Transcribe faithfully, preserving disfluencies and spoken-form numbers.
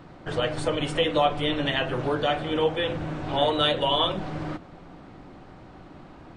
Like if somebody stayed logged in and they had their Word document open all night long,